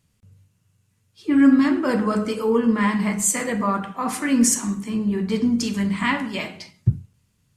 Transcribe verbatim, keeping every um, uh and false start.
He remembered what the old man had said about offering something you didn't even have yet.